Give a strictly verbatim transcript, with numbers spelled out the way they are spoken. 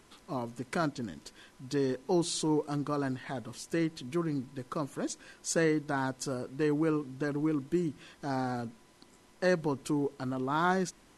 of the continent. The also Angolan head of state during the conference said that uh, they will, they will be uh, able to analyze